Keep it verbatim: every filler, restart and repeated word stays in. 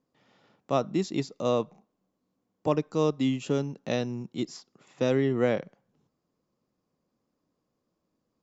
but this is a political decision and it's very rare